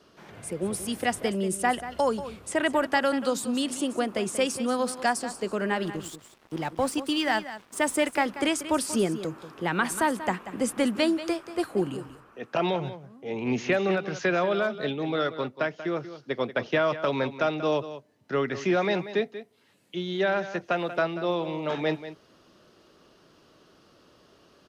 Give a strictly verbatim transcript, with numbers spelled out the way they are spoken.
Según cifras del MinSal, hoy se reportaron dos mil cincuenta y seis nuevos casos de coronavirus y la positividad se acerca al tres por ciento, la más alta desde el veinte de julio. Estamos iniciando una tercera ola, el número de contagios, de contagiados está aumentando progresivamente y ya se está notando un aumento.